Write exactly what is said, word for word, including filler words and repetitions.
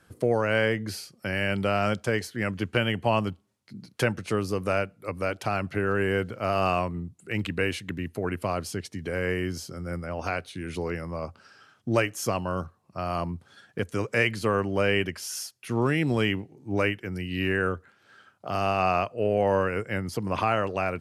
four eggs, and uh, it takes, you know, depending upon the temperatures of that of that time period, um, incubation could be forty-five, sixty days, and then they'll hatch usually in the late summer. Um, if the eggs are laid extremely late in the year, uh, or in some of the higher latitudes,